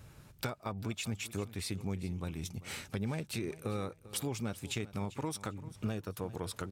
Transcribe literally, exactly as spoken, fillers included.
Это обычно четвертый-седьмой день болезни. Понимаете, сложно отвечать на вопрос, как, на этот вопрос, как